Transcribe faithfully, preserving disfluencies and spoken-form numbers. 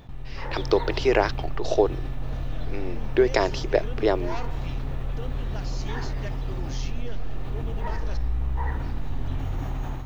ทำตัวเป็นที่รักของทุกคนด้วยการที่แบบพยายาม